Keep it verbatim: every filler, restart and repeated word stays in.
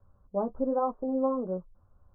Why put it off any longer?